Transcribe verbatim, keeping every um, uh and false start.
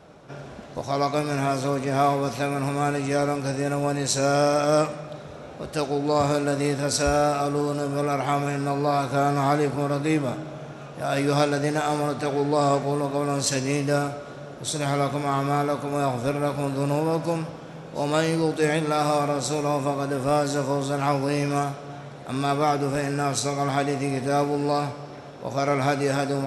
وخلق منها زوجها وبث منهما رجالا كثيرا ونساء واتقوا الله الذي تساءلون بالأرحام إن الله كان عليكم رقيبا يا أيها الذين آمنوا اتقوا الله وقولوا قولا سديدا يصلح لكم أعمالكم ويغفر لكم ذنوبكم ومن يطع الله ورسوله فقد فاز فوزا عظيما أما بعد فإن أصدق الحديث كتاب الله وخير الهدي هدي